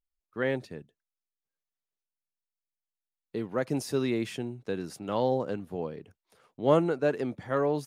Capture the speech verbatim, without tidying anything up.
granted a reconciliation that is null and void, one that imperils